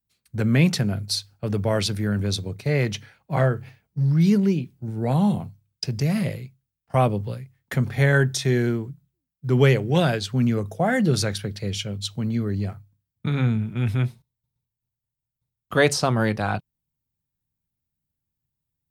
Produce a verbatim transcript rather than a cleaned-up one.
the maintenance of the bars of your invisible cage are really wrong today, probably, compared to the way it was when you acquired those expectations when you were young. Mm-hmm. Great summary, Dad.